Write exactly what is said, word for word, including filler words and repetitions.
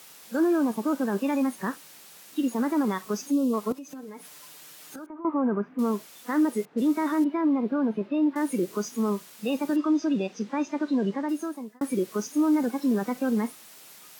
どのようなサポートが受けられますか？日々様々なご質問をお受けしております。操作方法のご質問、端末、プリンター版リターミナル等の設定に関するご質問、データ取り込み処理で失敗した時のリカバリ操作に関するご質問など多岐にわたっております。